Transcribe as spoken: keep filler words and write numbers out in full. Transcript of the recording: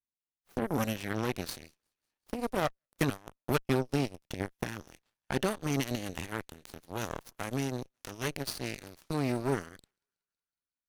Third one is your legacy. Think about, you know, what you'll leave to your family. I don't mean any inheritance of wealth. I mean the legacy of who you were